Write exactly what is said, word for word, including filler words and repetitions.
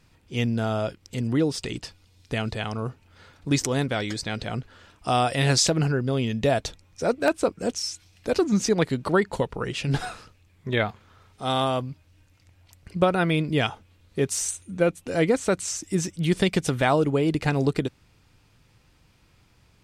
in uh, in real estate downtown, or at least land values downtown, uh, and has seven hundred million dollars in debt. So that, that's a, that's that doesn't seem like a great corporation. Yeah. Um, but I mean, yeah, it's that's. I guess that's is. You think it's a valid way to kind of look at it?